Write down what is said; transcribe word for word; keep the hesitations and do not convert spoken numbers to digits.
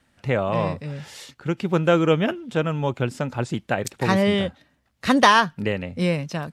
같아요. 네, 네. 그렇게 본다 그러면 저는 뭐 결선 갈 수 있다 이렇게 보고 갈, 있습니다. 간다. 네네. 예, 자